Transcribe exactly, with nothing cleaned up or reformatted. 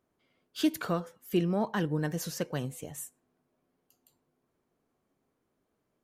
Hitchcock filmó algunas de sus secuencias.